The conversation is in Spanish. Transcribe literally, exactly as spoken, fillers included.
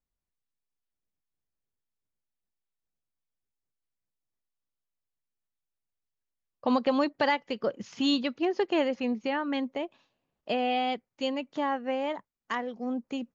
Como que muy práctico. Sí, yo pienso que definitivamente eh, tiene que haber algún tipo